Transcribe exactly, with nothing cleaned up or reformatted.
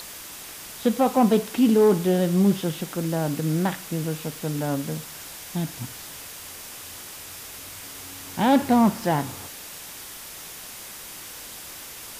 C'est pas combien de kilos de mousse au chocolat, de marque au chocolat, de... Intense. Intense.